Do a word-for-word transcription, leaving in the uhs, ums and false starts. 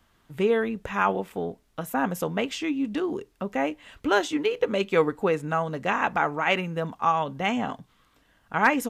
Very powerful assignment. So make sure you do it. Okay. Plus, you need to make your requests known to God by writing them all down. All right. So